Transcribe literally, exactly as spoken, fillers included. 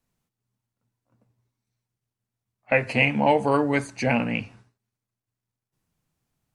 I came over with Johnny.